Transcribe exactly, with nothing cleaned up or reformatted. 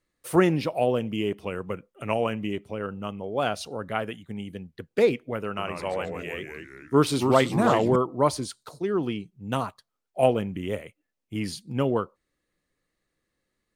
fringe all N B A player, but an all N B A player nonetheless, or a guy that you can even debate whether or not, not he's all N B A, versus, versus right now right. where Russ is clearly not all N B A. He's nowhere